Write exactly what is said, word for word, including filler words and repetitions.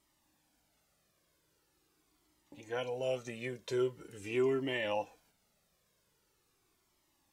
You gotta love the YouTube viewer mail.